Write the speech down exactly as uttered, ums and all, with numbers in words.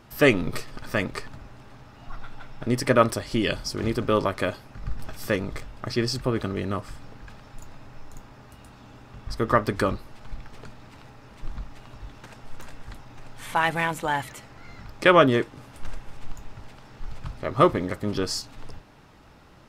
thing, I think. I need to get onto here, so we need to build like a, a thing. Actually, this is probably going to be enough. Let's go grab the gun. Five rounds left. Come on, you. Okay, I'm hoping I can just